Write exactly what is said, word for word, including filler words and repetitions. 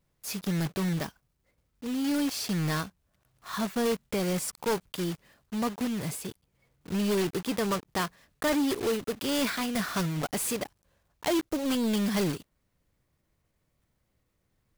ꯁꯤꯒꯤ ꯃꯇꯨꯡꯗ ꯃꯤꯑꯣꯏꯁꯤꯡꯅ ꯍꯕꯜ ꯇꯦꯂꯦꯁꯀꯣꯞꯀꯤ ꯃꯒꯨꯟ ꯑꯁꯤ ꯃꯤꯑꯣꯏꯕꯒꯤꯗꯃꯛꯇ ꯀꯔꯤ ꯑꯣꯏꯕꯒꯦ ꯍꯥꯏꯅ ꯍꯪꯕ ꯑꯁꯤꯗ ꯑꯩ ꯄꯨꯛꯅꯤꯡ ꯅꯤꯡꯍꯜꯂꯤ꯫